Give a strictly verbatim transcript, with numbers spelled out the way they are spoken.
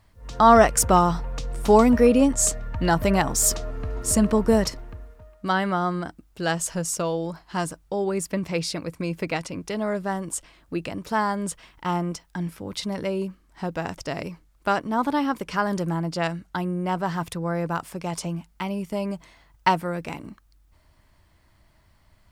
RxBar. Four ingredients, nothing else. Simple good. My mum, bless her soul, has always been patient with me forgetting dinner events, weekend plans, and, unfortunately, her birthday. But now that I have the calendar manager, I never have to worry about forgetting anything ever again.